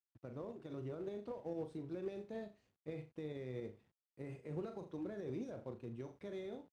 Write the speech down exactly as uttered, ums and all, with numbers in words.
perdón, que los llevan dentro, o simplemente este, es, es una costumbre de vida, porque yo creo